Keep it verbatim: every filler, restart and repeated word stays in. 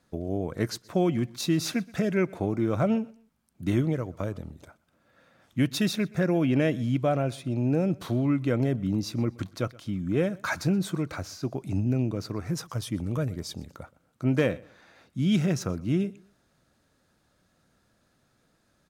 엑스포 유치 실패를 고려한 내용이라고 봐야 됩니다. 유치 실패로 인해 이반할 수 있는 부울경의 민심을 붙잡기 위해 갖은 수를 다 쓰고 있는 것으로 해석할 수 있는 거 아니겠습니까? 근데 이 해석이